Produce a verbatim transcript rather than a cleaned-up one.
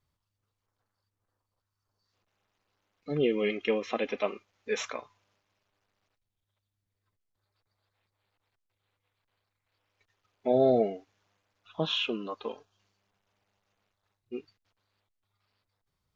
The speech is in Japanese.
何を勉強されてたんですか？おー、ファッションだと、ん